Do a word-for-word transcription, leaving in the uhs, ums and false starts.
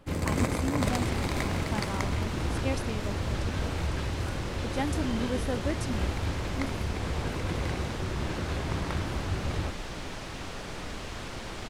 I have seen a gentleman, my lord, scarcely able to articulate. The gentleman who was so good to me.